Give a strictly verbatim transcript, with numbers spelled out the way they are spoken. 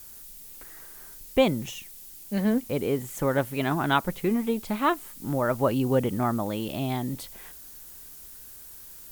binge. Mm-hmm. It is sort of, you know, an opportunity to have more of what you wouldn't normally. And